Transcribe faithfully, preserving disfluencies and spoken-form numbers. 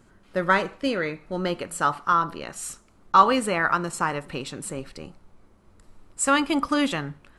The right theory will make itself obvious. Always err on the side of patient safety. So in conclusion,